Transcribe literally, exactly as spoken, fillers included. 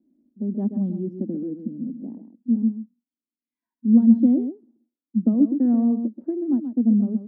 They're definitely used to the routine with dad. Yeah. Lunches, both girls pretty much for the most